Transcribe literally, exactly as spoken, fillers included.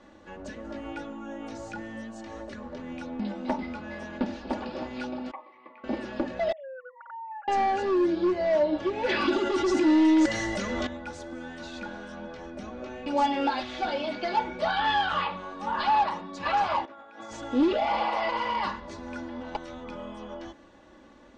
One in my fight is gonna die! Ah! Ah! Yeah!